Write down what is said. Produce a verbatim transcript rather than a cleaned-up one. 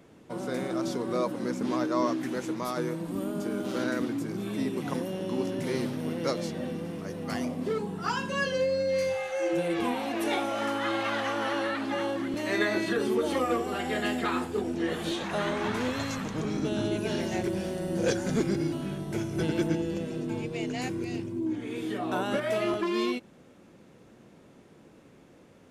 I'm saying I show love for Mister Maya, R I P Mister Maya, to the family, to the people coming from Goose and Baby production. Like bang. You ugly! And that's just what you look like in that costume, bitch. You been laughing?